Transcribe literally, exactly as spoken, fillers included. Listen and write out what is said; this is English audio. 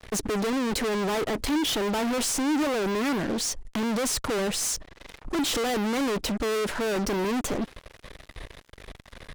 is beginning to invite attention by her singular manners and discourse, which led many to believe her demented.